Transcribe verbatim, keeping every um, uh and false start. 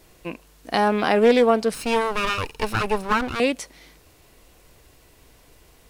Um, I really want to feel that I, if I give one eight,